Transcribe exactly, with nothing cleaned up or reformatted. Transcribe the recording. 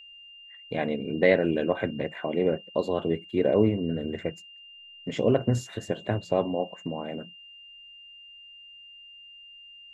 يعني الدايرة اللي الواحد بقت حواليه بقت أصغر بكتير قوي من اللي فاتت. مش هقول لك ناس خسرتها بسبب مواقف معينة.